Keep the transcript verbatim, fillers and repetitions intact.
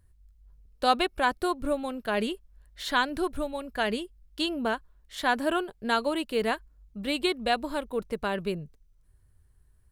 তবে প্রাতঃভ্রমণকারী, সান্ধ্যভ্রমণকারী কিংবা সাধারণ নাগরিকেরা ব্রিগেড ব্যবহার করতে পারবেন।